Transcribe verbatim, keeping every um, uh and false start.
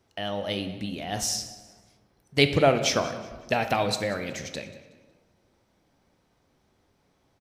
L A B S, they put out a chart that I thought was very interesting.